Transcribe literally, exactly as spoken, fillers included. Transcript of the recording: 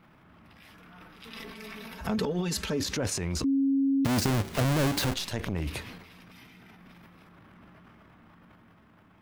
And always place dressings using a no-touch technique.